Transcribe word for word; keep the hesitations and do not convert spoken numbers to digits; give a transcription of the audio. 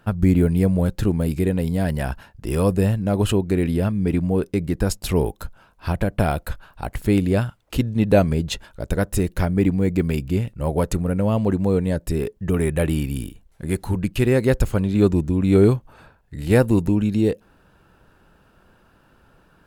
birioni ĩmwe turuma igĩrĩ na inyanya thĩ yothe na gũcũngĩrĩria mĩrimũ ĩngĩ ta stroke, heart attack, heart failure, kidney damage gatagatĩ ka mĩrimũ ĩngĩ mĩingĩ. Na ũgwati mũnene wa mũrimũ ũyũ nĩ atĩ ndũrĩ ndariri. Gĩkundi kĩrĩa gĩatabanirie ũthuthuria ũyũ gĩathuthuririe